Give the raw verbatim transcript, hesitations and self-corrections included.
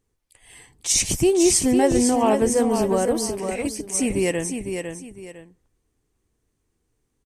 Ttcetkin yiselmaden n uɣerbaz amezwaru seg lḥut i ttidiren.